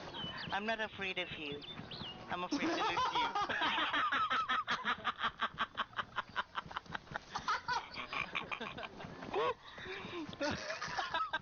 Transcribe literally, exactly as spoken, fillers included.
I'm not afraid of you. I'm afraid to lose you.